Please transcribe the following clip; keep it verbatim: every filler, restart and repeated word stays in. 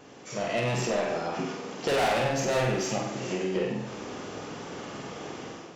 My N S life ah okay lah N S life is not really bad